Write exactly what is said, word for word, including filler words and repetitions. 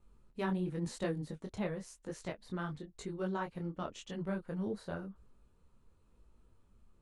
The uneven stones of the terrace the steps mounted to were lichen-blotched and broken also.